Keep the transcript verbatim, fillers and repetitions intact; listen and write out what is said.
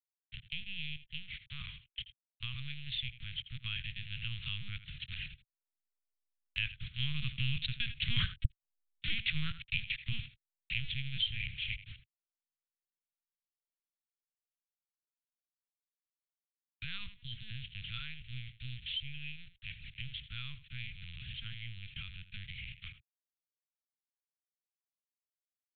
eighty-eight each stop, following the sequence provided in the know-how reference manual. After all of the boats have been torqued, retorque each boat using the same sequence. Valve holders designed to improve sealing and reduce valve drain noise are used on the thirty-eight boat.